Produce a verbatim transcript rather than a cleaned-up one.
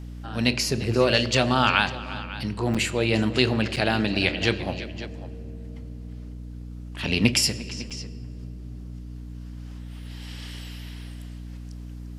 ونكسب هذول الجماعة، نقوم شوية ننطيهم الكلام اللي يعجبهم، خلي نكسب.